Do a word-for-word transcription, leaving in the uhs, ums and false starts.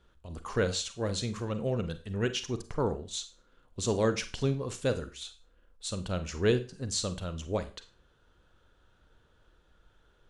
On the crest, rising from an ornament enriched with pearls, was a large plume of feathers, sometimes red and sometimes white.